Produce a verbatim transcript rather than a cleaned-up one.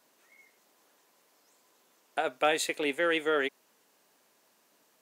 Uh, basically very, very